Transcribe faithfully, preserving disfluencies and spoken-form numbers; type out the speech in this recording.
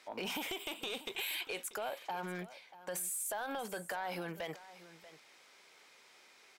It's got um the son of the guy who invented